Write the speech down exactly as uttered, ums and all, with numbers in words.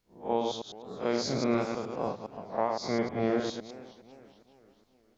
was placed in the method of approximate mirrors.